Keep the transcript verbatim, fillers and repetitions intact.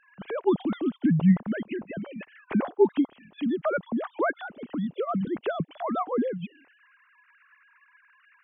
Faire autre chose que du magasin. Alors ok, ce n'est pas la première fois qu'un compositeur américain prend la relève du